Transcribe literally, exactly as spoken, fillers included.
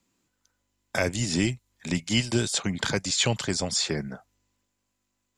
À Visé, les guildes sont une tradition très ancienne.